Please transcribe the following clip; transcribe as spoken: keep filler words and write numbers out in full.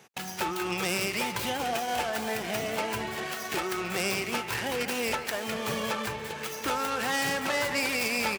तू मेरी जान है, तू मेरी धड़कन, तू है मेरी